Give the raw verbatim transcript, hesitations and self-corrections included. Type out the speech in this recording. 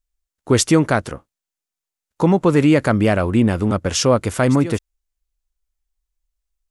Cuestión catro. Como podería cambiar a urina dunha persoa que fai moito